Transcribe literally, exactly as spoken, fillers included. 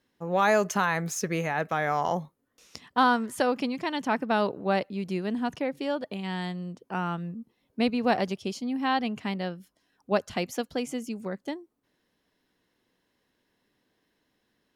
Wild times to be had by all. Um, so can you kind of talk about what you do in the healthcare field and um, maybe what education you had and kind of what types of places you've worked in?